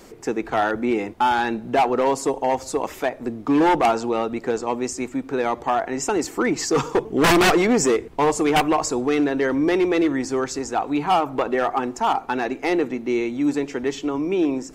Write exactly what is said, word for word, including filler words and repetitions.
to the Caribbean. And that would also also affect the globe as well, because obviously if we play our part, and the sun is free, so why not use it? Also, we have lots of wind, and there are many, many resources that we have, but they are untapped. And at the end of the day, using traditional means